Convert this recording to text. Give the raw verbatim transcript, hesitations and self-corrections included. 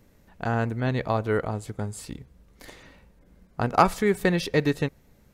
and many other, as you can see. And after you finish editing